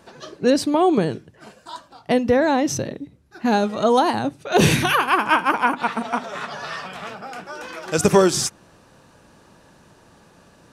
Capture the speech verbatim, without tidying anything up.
this moment and, dare I say, have a laugh. That's the first